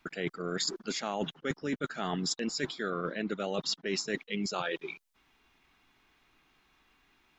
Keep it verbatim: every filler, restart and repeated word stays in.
caretakers, the child quickly becomes insecure and develops basic anxiety.